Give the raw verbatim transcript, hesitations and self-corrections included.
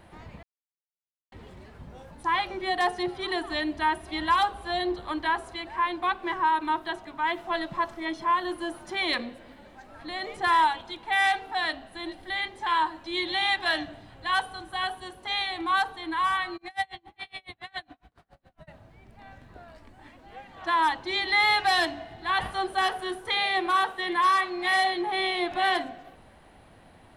Zeigen wir, dass wir viele sind, dass wir laut sind und dass wir keinen Bock mehr haben auf das gewaltvolle patriarchale System. Flinter, die kämpfen, sind Flinter, die leben. Lasst uns das System aus den Angeln heben. Da, die leben, lasst uns das System aus den Angeln heben.